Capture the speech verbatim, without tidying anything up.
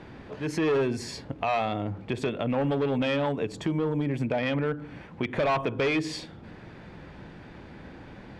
This is uh, just a, a normal little nail. It's two millimeters in diameter. We cut off the base.